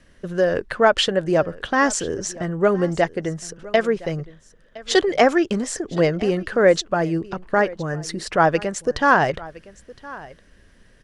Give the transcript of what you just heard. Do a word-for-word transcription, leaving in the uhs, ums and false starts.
the corruption of the upper classes and Roman decadence of everything, shouldn't every innocent whim be encouraged by you upright ones who strive against the tide?